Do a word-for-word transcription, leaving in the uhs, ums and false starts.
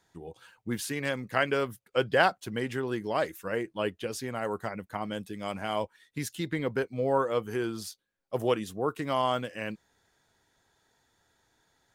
We've seen him kind of adapt to major league life, right? Like Jesse and I were kind of commenting on how he's keeping a bit more of his, of what he's working on and